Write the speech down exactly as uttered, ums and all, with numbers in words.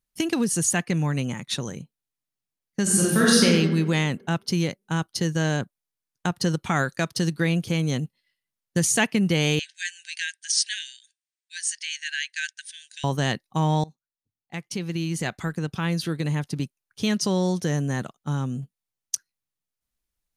I think it was the second morning actually, because the first day we went up to up to the up to the park, up to the Grand Canyon. The second day when we got the snow was the day that I got the phone call that all activities at Park of the Pines were going to have to be canceled, and that um